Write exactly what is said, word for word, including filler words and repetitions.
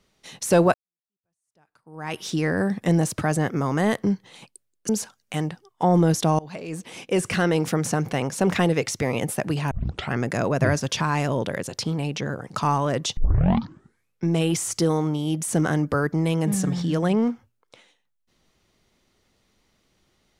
So what keeps us stuck right here in this present moment, and almost always, is coming from something, some kind of experience that we had a long time ago, whether as a child or as a teenager or in college, may still need some unburdening and mm. some healing.